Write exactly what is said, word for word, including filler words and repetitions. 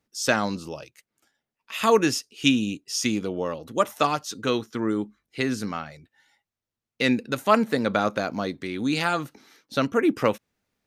sounds like. How does he see the world? What thoughts go through his mind? And the fun thing about that might be we have some pretty profound